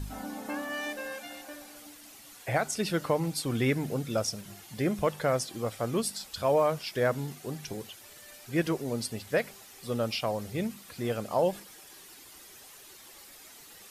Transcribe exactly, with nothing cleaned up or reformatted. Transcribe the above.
Herzlich willkommen zu Leben und Lassen, dem Podcast über Verlust, Trauer, Sterben und Tod. Wir ducken uns nicht weg, sondern schauen hin, klären auf